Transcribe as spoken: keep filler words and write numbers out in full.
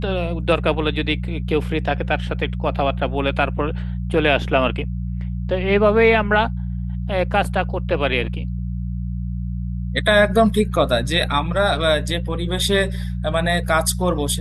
দরকার বলে যদি কেউ ফ্রি থাকে তার সাথে একটু কথাবার্তা বলে তারপর চলে আসলাম আর কি। তো এইভাবেই আমরা কাজটা করতে পারি আর কি। এটা একদম ঠিক কথা যে আমরা আহ, যে পরিবেশে আহ, মানে কাজ করব